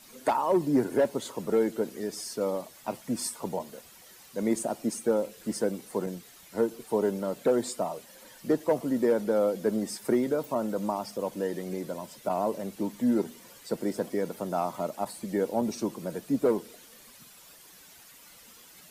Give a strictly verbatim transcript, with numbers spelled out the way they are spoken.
taal die rappers gebruiken is uh, artiestgebonden. De meeste artiesten kiezen voor een, voor een uh, thuistaal. Dit concludeerde Denise Vrede van de masteropleiding Nederlandse Taal en Cultuur. Ze presenteerde vandaag haar afstudeeronderzoek met de titel